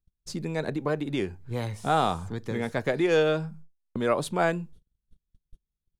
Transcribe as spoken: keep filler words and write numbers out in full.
dengan adik-beradik dia. Yes, ha, betul. Dengan kakak dia, Amirah Osman.